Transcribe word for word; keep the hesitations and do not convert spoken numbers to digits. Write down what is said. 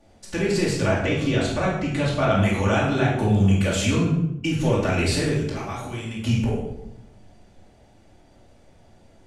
Tres estrategias prácticas para mejorar la comunicación y fortalecer el trabajo en equipo.